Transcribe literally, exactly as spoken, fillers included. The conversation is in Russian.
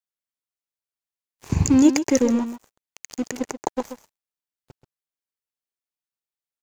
Ник Перумов и Петля Пупков.